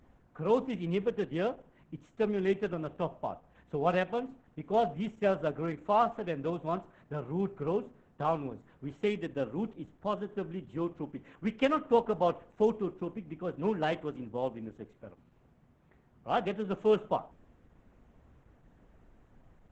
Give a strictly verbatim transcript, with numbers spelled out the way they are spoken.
Closely inhibited here, it's stimulated on the top part. So what happens? Because these cells are growing faster than those ones, the root grows downwards. We say that the root is positively geotropic. We cannot talk about phototropic because no light was involved in this experiment. Right? That is the first part.